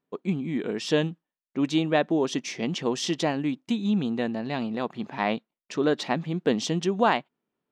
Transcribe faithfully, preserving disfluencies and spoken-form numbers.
孕育而生。如今 Red Bull 是全球市占率第一名的能量饮料品牌，除了产品本身之外，